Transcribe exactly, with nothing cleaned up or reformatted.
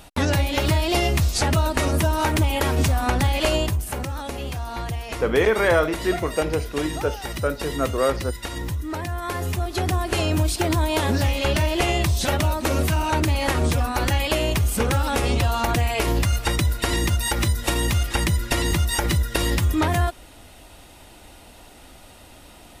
També realitza importants estudis de substàncies naturals.